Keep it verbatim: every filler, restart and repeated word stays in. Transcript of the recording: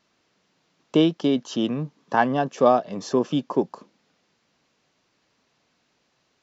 Tay Kay Chin Tanya Chua and Sophia Cooke